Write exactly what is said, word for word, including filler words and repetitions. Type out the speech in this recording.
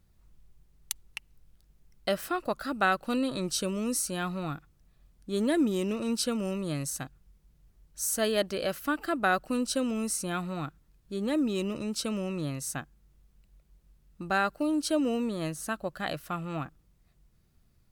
Ɛfa kɔka baako ne nkyɛmu nsia ho a, yenya mmienu nkyɛmu mmiɛnsa. Sɛ yɛde ɛfa ka baako nkyɛmu nsia ho a, yenya mmienu nkyɛmu mmiɛnsa. Baako nkyɛmu mmiɛnsa kɔka ɛfa ho a,